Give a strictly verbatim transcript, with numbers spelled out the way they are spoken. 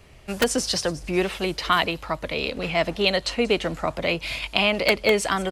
This is just a beautifully tidy property. We have again a two bedroom property and it is under